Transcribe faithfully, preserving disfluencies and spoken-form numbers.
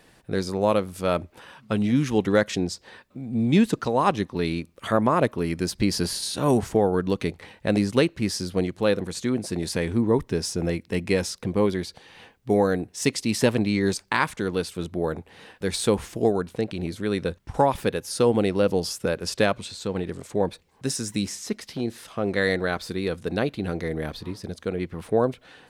There's a lot of uh, unusual directions. Musicologically, harmonically, this piece is so forward-looking. And these late pieces, when you play them for students and you say, who wrote this? And they, they guess composers born sixty, seventy years after Liszt was born. They're so forward-thinking. He's really the prophet at so many levels that establishes so many different forms. This is the sixteenth Hungarian Rhapsody of the nineteen Hungarian Rhapsodies, and it's going to be performed